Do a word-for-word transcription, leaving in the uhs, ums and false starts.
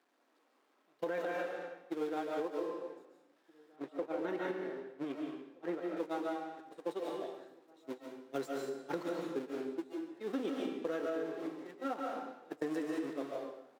それいろいろあるよ人から何かにあるいは人がそこそこ悪さ悪くなってくるというふうに捉えられれば全然全然